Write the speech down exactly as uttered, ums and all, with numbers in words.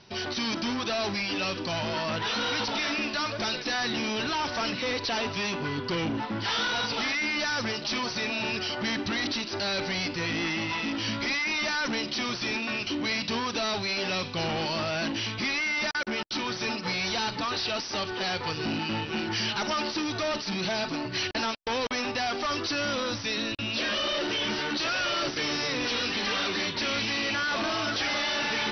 to do the will of God. Which kingdom can tell you laugh and H I V will go? But here in choosing, we preach it every day. Here in choosing, we do the will of God. Here in choosing, we are conscious of heaven. I want to go to heaven, and I'm going there from choosing. Choosing, choosing, choosing, choosing, I will choose.